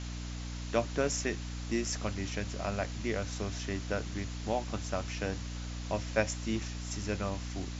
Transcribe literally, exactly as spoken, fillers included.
Doctors said these conditions are likely associated with more consumption of festive seasonal food.